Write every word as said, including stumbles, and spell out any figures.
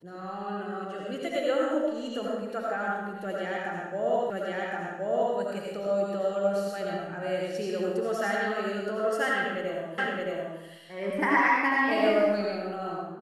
No, no, yo, viste que yo un poquito, un poquito acá, un poquito allá, tampoco, allá, tampoco, es que estoy todos los, bueno, a ver, sí, los últimos años he ido todos los años, pero, pero, Exactamente. pero bueno, no.